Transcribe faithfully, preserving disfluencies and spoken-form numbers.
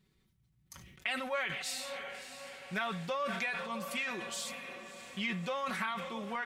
and works. Now, don't get confused. You don't have to work